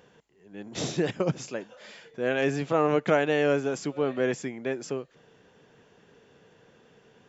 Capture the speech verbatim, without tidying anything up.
and then I was like, then I was in front of a crowd and then it was like super embarrassing then so